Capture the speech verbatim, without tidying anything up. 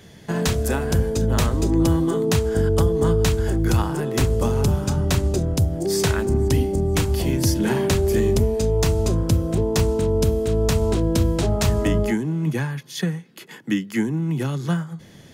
Anlamam ama galiba sen bir ikizlerdin. Bir gün gerçek, bir gün yalan.